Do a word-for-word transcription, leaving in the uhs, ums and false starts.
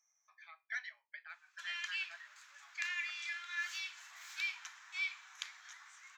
ครับก็เดี๋ยวไปตามนักแสดงแล้วเดี๋ยว